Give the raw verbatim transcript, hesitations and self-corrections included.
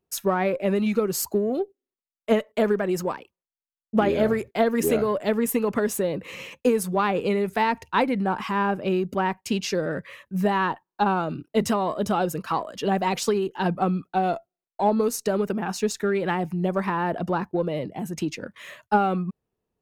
right? And then you go to school and everybody's white. Like yeah. every every yeah. single every single person is white. And in fact, I did not have a Black teacher that um, until until I was in college. And I've actually I'm, I'm uh, almost done with a master's degree, and I have never had a Black woman as a teacher. Um,